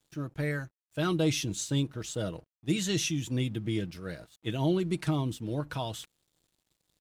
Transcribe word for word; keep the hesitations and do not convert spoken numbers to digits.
repair, foundations sink or settle. These issues need to be addressed. It only becomes more costly